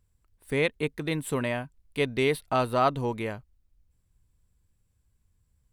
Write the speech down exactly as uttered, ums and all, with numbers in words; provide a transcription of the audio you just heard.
ਫੇਰ ਇਕ ਦਿਨ ਸੁਣਿਆ ਕਿ ਦੇਸ ਆਜ਼ਾਦ ਹੋ ਗਿਆ.